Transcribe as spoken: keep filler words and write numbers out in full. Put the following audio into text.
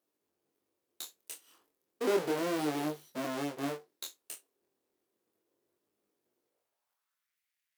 ọdọ mmiri na ugwu.